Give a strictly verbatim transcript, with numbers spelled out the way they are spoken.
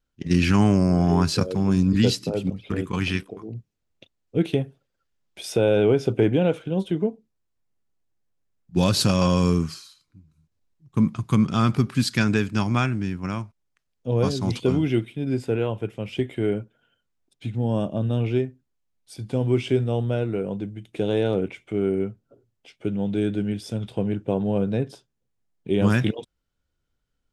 Et les gens ont un Et bah, certain, une ils savent liste et pas, puis moi, je donc dois les euh, tant pis corriger, pour quoi. vous. Ok. Puis ça, ouais, ça paye bien la freelance du coup? Bon, ça, euh, comme, comme un peu plus qu'un dev normal, mais voilà. Enfin, Ouais, c'est je t'avoue entre. que j'ai aucune idée des salaires en fait. Enfin, je sais que typiquement un, un ingé, si t'es embauché normal euh, en début de carrière, euh, tu peux, tu peux demander deux mille cinq, trois mille par mois net. Et un Ouais. freelance